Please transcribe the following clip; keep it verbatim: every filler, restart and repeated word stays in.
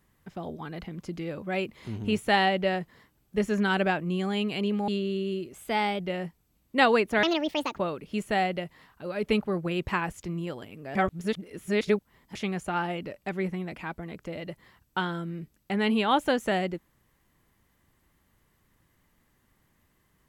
F L wanted him to do, right? Mm-hmm. He said, uh, this is not about kneeling anymore. He said, uh, no, wait, sorry. I'm going to rephrase that quote. He said, I think we're way past kneeling. Pushing aside everything that Kaepernick did. Um, and then he also said,